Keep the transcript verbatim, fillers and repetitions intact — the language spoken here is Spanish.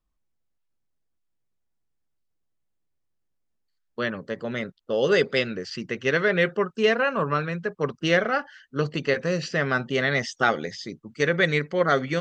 Bueno, te comento, todo depende. Si te quieres venir por tierra, normalmente por tierra los tiquetes se mantienen estables. Si tú quieres venir por avión,